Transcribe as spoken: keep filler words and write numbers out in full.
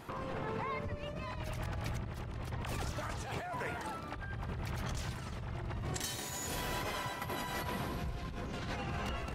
That's heavy!